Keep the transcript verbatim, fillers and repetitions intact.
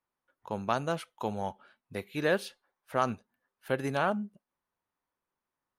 Con bandas como The Killers, Franz Ferdinand